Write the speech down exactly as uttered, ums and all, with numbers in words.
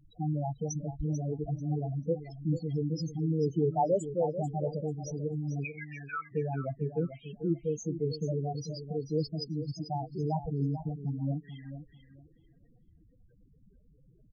Cuando la clasificación de la educación de la gente, muchos de ellos están muy equivocados por alcanzar lo que conseguir en el ciudad de aceite y que si te celebrar esas propuestas necesita la provincia también.